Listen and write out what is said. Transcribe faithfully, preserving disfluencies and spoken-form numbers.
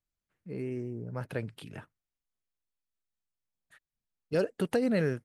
eh, más tranquila. Y ahora, tú estás en el,